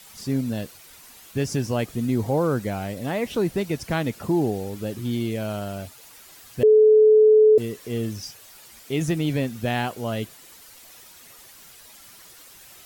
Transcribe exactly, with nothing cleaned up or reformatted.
assume that this is like the new horror guy, and I actually think it's kind of cool that he uh, that it is isn't even that like